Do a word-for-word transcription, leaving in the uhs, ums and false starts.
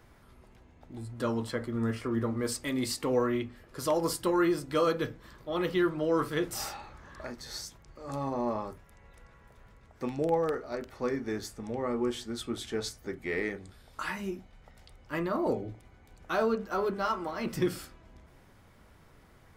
Just double checking to make sure we don't miss any story, because all the story is good. I want to hear more of it. I just, uh, the more I play this, the more I wish this was just the game. I, I know. I would, I would not mind if